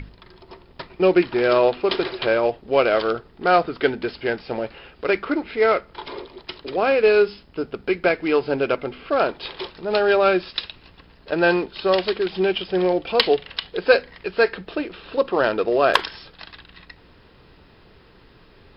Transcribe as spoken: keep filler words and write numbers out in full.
No big deal. Flip the tail. Whatever. Mouth is going to disappear in some way. But I couldn't figure out why it is that the big back wheels ended up in front. And then I realized, and then, so I was like, it's an interesting little puzzle. It's that, it's that complete flip around of the legs.